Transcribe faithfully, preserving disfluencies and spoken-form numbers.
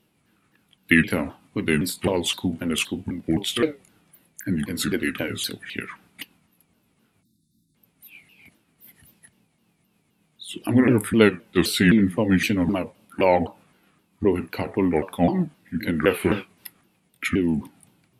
Data for the install scope and the scope bolster, and you can see the data is over here. So I'm going to reflect the same information on my blog, rohit katul dot com. You can refer to